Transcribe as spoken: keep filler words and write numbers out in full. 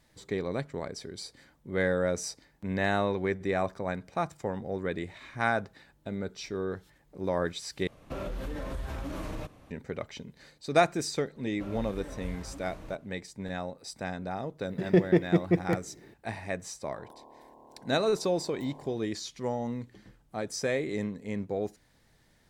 scale electrolyzers, whereas Nel with the alkaline platform already had a mature large scale in production. So that is certainly one of the things that, that makes Nel stand out, and, and where Nel has a head start. Nel is also equally strong, I'd say, in, in both